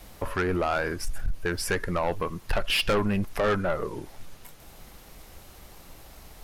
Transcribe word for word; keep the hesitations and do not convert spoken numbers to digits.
Realized their second album, Touchstone Inferno.